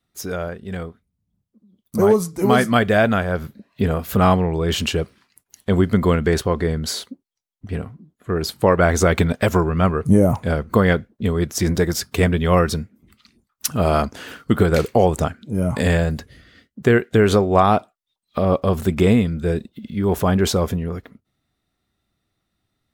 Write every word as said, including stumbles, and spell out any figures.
It's, uh, you know, my, it was, it my, was... my dad and I have, you know, a phenomenal relationship, and we've been going to baseball games, you know, for as far back as I can ever remember. Yeah. Uh, going out, you know, we had season tickets at Camden Yards, and uh, we go to that all the time. Yeah. And there, there's a lot uh, of the game that you will find yourself and you're like,